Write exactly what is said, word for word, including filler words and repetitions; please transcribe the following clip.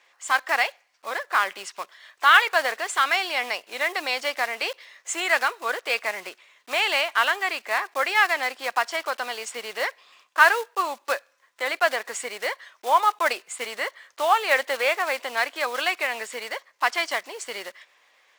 சர்க்கரை ஒரு கால் டீஸ்பூன். தாளிப்பதற்கு சமையல் எண்ணெய் இரண்டு மேஜை கரண்டி, சீரகம் ஒரு தேக்கரண்டி. மேலே அலங்கரிக்க பொடியாக நறுக்கிய பச்சை கொத்தமல்லி சிறிது, கருப்பு உப்பு தெளிப்பதற்கு சிறிது, ஓமப்பொடி சிறிது, தோல் எடுத்து வேக வைத்து நறுக்கிய உருளைக்கிழங்கு சிறிது, பச்சை சட்னி சிறிது.